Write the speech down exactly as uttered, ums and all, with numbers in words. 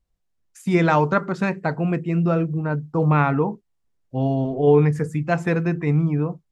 si la otra persona está cometiendo algún acto malo o, o necesita ser detenido,